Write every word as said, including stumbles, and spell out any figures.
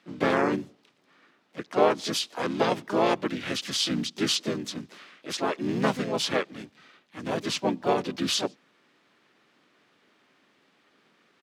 Barren. That God just, I love God, but he has just seems distant, and it's like nothing was happening. And I just want God to do something.